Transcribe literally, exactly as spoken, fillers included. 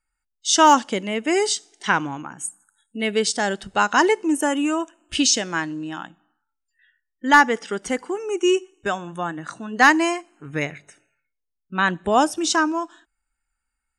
شاه که نوشت تمام است. نوشته رو تو بغلت میذاری و پیش من میای. لبت رو تکون میدی به عنوان خوندن ورد. من باز میشم و